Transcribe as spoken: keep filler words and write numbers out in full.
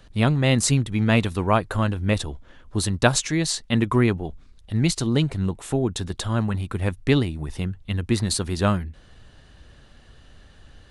The young man seemed to be made of the right kind of metal, was industrious and agreeable, and Mister Lincoln looked forward to the time when he could have Billy with him in a business of his own.